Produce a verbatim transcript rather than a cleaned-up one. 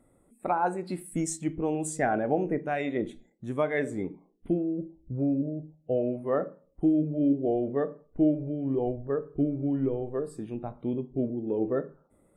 frase difícil de pronunciar, né? Vamos tentar aí, gente, devagarzinho. Pull wool over, pull wool over, pull wool over, pull wool over. Se juntar tudo, pull wool over.